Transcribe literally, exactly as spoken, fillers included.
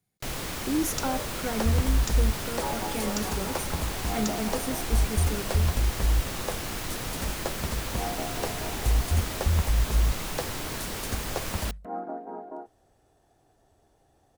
These are primarily paper or canvas works, and the emphasis is historical.